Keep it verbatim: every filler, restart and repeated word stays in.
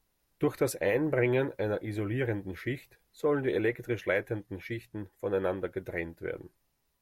Durch das Einbringen einer isolierenden Schicht sollen die elektrisch leitenden Schichten voneinander getrennt werden.